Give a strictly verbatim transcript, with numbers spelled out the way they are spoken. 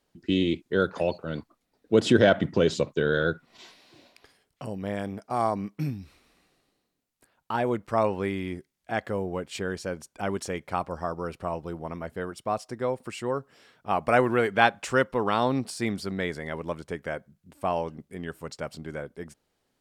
P, Eric Hultgren. What's your happy place up there, Eric? Oh, man. Um, I would probably echo what Sherry said. I would say Copper Harbor is probably one of my favorite spots to go for sure. Uh, but I would really, that trip around seems amazing. I would love to take that, follow in your footsteps and do that.